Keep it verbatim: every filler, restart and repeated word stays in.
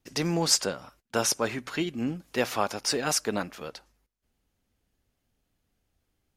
dem Muster, dass bei Hybriden der Vater zuerst genannt wird.